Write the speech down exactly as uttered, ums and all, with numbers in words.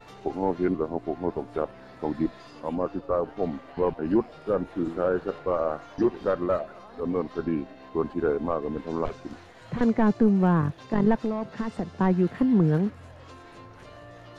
พวกเราเห็นแล้วเขาพวกเราต้องจับต้องหยุดเอามาติดตามผมว่าไปหยุดการซื้อขายสัตว์ป่าหยุดกันละดำเนินคดีส่วนที่ได้มากก็เป็นทำลายกินท่านกล่าวตืมว่าการลักลอบฆ่าสัตว์ป่าอยู่ขั้นเหมือง